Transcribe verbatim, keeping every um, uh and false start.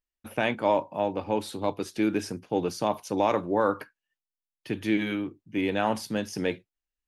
thank all, all the hosts who help us do this and pull this off. It's a lot of work to do the announcements, to make